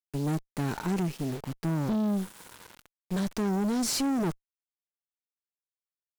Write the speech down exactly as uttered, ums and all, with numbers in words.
になったある日のことを、うん、また同じような